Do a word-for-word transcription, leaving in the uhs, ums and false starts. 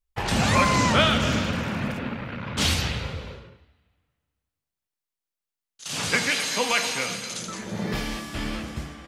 Ticket selection.